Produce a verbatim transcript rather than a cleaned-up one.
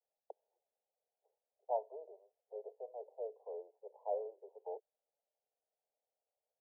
While breeding, they defend their territories with highly visible